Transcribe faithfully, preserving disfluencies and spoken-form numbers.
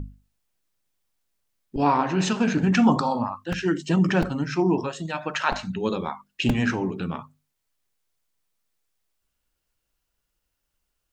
哇，这个消费水平这么高吗？但是柬埔寨可能收入和新加坡差挺多的吧，平均收入对吗？